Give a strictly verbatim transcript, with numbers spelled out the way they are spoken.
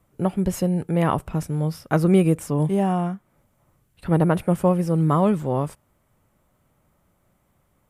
noch ein bisschen mehr aufpassen muss. Also mir geht's so. Ja. Ich komme mir da manchmal vor wie so ein Maulwurf.